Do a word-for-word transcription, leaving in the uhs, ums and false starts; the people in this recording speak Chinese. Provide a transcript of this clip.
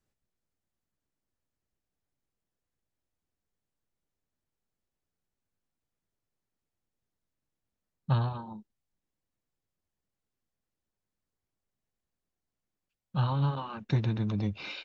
哦啊，对对对对对，